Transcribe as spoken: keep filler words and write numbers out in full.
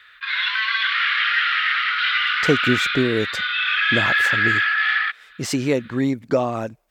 Take your spirit, not from me. You see, he had grieved God